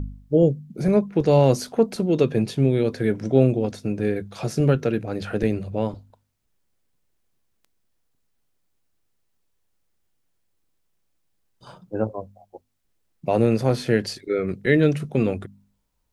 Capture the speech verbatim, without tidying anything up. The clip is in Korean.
오, 생각보다 스쿼트보다 벤치 무게가 되게 무거운 것 같은데 가슴 발달이 많이 잘 돼 있나 봐. 대단하다. 나는 사실 지금 일 년 조금 넘게